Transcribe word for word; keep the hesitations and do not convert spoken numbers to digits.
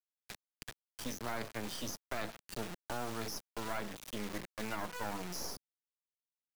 his life and his pet have always provided him with enough bonds.